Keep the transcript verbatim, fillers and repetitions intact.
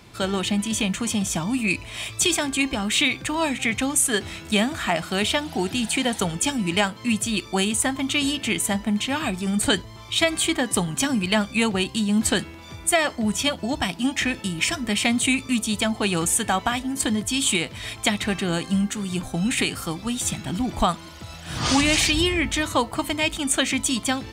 和洛杉矶县出现小雨。气象局表示，周二至周四，沿海和山谷地区的总降雨量预计为三分之一至三分之二英寸，山区的总降雨量约为一英寸。在五千五百英尺以上的山区，预计将会有四到八英寸的积雪，驾车者应注意洪水和危险的路况。五月十一日之后 ，COVID 十九 测试剂将